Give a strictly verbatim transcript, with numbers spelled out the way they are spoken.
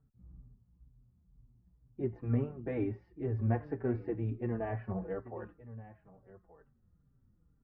Its main base is Mexico City International Airport.